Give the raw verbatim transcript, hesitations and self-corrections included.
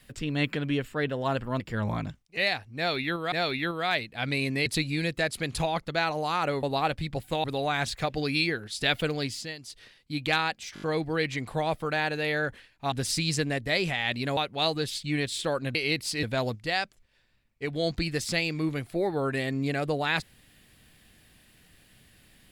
The team ain't going to be afraid to line up and run to Carolina. Yeah, no, you're right. No, you're right. I mean, it's a unit that's been talked about a lot over a lot of people thought over the last couple of years. Definitely since you got Strobridge and Crawford out of there, uh, the season that they had. You know what? While this unit's starting to it's develop depth, it won't be the same moving forward. And, you know, the last